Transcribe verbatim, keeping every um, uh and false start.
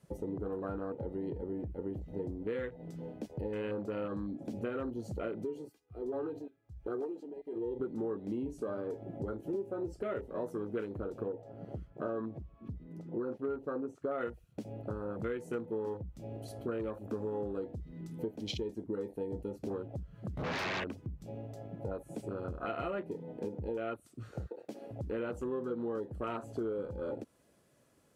So I'm gonna line out every every everything there, and um, then I'm just I, there's just I wanted to I wanted to make it a little bit more me, so I went through and found the scarf. Also, it was getting kind of cold. Um, went through and found the scarf. Uh, very simple, just playing off of the whole like Fifty Shades of Grey thing at this point. Um, that's uh, I, I like it. It, it adds it adds a little bit more class to it. Uh,